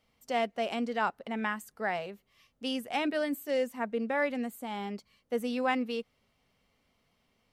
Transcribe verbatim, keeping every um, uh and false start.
Instead, they ended up in a mass grave. These ambulances have been buried in the sand. There's a U N vehicle